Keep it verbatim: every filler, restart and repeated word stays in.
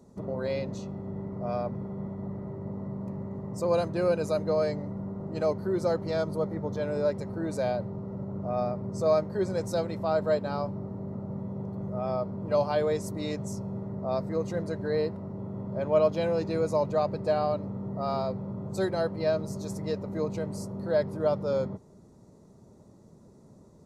more range. Um, so what I'm doing is I'm going, you know, cruise R P Ms, what people generally like to cruise at. Um, so I'm cruising at seventy-five right now. Um, you know, highway speeds, uh, fuel trims are great. And what I'll generally do is I'll drop it down uh, certain R P Ms just to get the fuel trims correct throughout the